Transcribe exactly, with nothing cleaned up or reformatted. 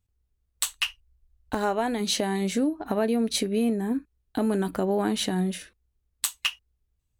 aha baana nshanju abari omu kibiina hamwe na kabo ow'anshanju.